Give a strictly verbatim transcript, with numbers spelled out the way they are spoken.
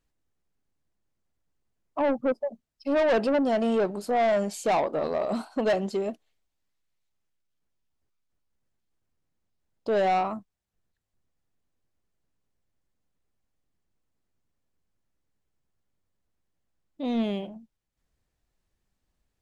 哦，可是其实我这个年龄也不算小的了，我感觉。对啊，嗯，